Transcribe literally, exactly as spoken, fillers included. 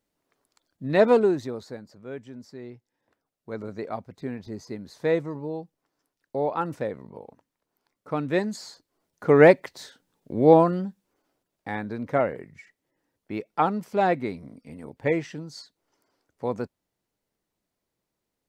Never lose your sense of urgency, whether the opportunity seems favorable or unfavorable. Convince, correct, warn, and encourage. Be unflagging in your patience for the